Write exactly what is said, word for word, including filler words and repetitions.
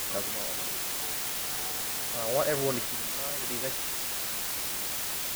That's all. I want everyone to keep in mind that these